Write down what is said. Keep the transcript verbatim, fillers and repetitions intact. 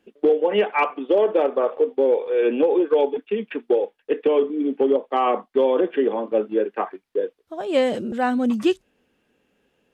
به عنوان یک ابزار در برخورد با نوع رابطه‌ای که با اتحادیه اروپا یا غرب داره کیهان قضیه رو تحلیل کرده. آقای رحمانی، یک